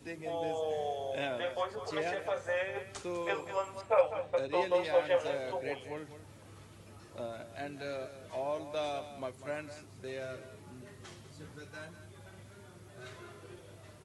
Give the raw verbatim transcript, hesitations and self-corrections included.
Uh, Depois eu comecei Chair, a fazer so, pelo plano de saúde. Really I'm uh, grateful uh, and uh, all the my friends they are